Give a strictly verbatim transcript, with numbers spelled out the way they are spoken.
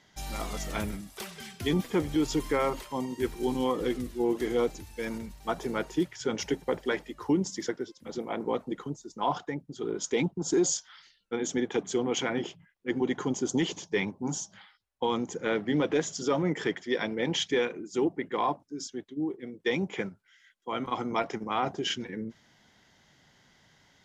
Ja, aus einem Interview sogar von dir, Bruno, irgendwo gehört, wenn Mathematik so ein Stück weit vielleicht die Kunst, ich sage das jetzt mal so in meinen Worten, die Kunst des Nachdenkens oder des Denkens ist, dann ist Meditation wahrscheinlich irgendwo die Kunst des Nichtdenkens. Und äh, wie man das zusammenkriegt, wie ein Mensch, der so begabt ist wie du im Denken, vor allem auch im Mathematischen, im